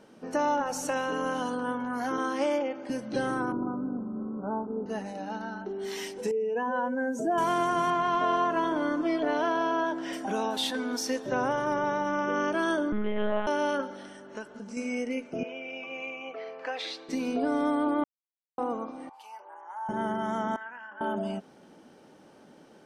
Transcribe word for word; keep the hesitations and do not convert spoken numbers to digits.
एकदम भर गया तेरा नजारा मिला, रोशन सितारा मिला, तकदीर की कश्तियों किनारा मिला।